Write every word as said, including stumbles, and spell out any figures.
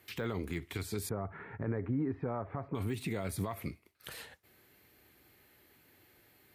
Stellung gibt. Das ist ja, Energie ist ja fast noch wichtiger als Waffen.